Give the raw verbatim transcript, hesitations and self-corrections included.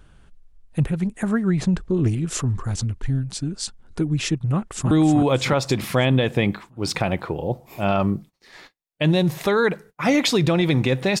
and having every reason to believe from present appearances that we should not find through a trusted friend, I think was kind of cool. Um, and then third, I actually don't even get this,